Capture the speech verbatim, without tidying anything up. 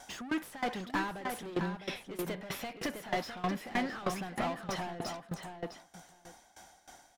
Schulzeit und Arbeitsleben ist der perfekte Zeitraum für einen Auslandsaufenthalt.